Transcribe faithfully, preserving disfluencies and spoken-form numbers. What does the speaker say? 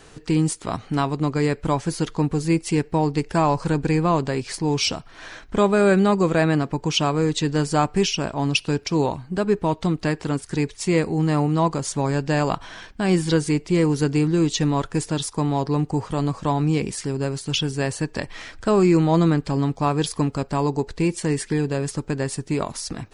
djetinjstva. Navodno ga je profesor kompozicije Paul Dicao ohrabrivao da ih sluša. Proveo je mnogo vremena pokušavajući da zapiše ono što je čuo, da bi potom te transkripcije uneo u mnoga svoja dela, najizrazitije u zadivljujućem orkestarskom odlomku Hronohromije iz hiljadu devetsto šezdesete. kao i u monumentalnom klavirskom katalogu ptica iz hiljadu devetsto pedeset osme.